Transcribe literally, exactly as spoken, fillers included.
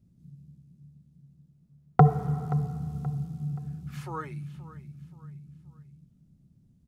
Free.